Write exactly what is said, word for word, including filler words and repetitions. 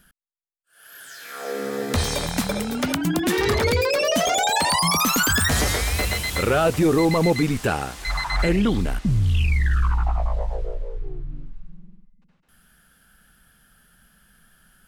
Radio Roma Mobilità è l'una.